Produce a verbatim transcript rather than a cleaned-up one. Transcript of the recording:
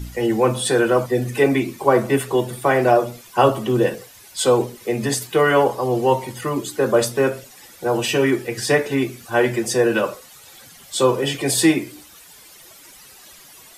and you want to set it up, then it can be quite difficult to find out how to do that. So in this tutorial, I will walk you through step by step, and I will show you exactly how you can set it up. So as you can see,